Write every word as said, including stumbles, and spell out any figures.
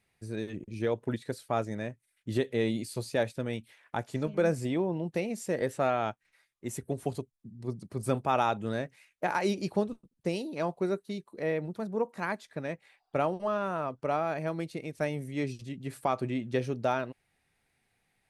eh, geopolíticas fazem, né? E, ge- eh, e sociais também. Aqui no Sim. Brasil não tem esse, essa, esse conforto pro, pro desamparado, né? E, aí- e quando tem, é uma coisa que é muito mais burocrática, né? Para uma, para realmente entrar em vias de, de fato de, de ajudar